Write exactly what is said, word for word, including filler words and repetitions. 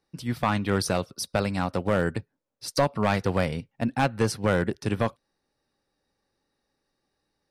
If you find yourself spelling out a word, stop right away and add this word to the vocabulary.